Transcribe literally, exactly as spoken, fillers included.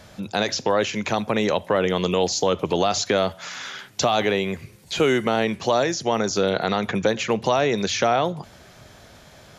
an exploration company operating on the North Slope of Alaska, targeting two main plays. One is a, an unconventional play in the shale.